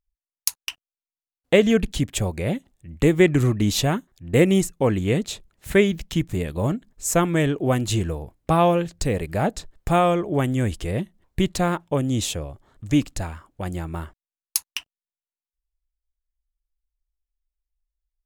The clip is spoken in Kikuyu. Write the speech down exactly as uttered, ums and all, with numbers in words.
Eliud Kipchoge, David Rudisha, Dennis Oliech, Faith Kipyegon, Samuel Wanjiru, Paul Tergat, Paul Wanyoike, Peter Onyisho, Victor Wanyama.